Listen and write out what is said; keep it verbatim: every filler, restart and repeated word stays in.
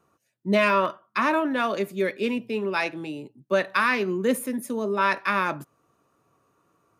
Now, I don't know if you're anything like me, but I listen to a lot. I